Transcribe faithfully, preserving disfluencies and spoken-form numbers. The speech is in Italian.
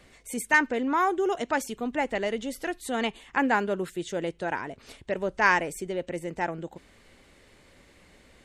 Si stampa il modulo e poi si completa la registrazione andando all'ufficio elettorale. Per votare si deve presentare un documento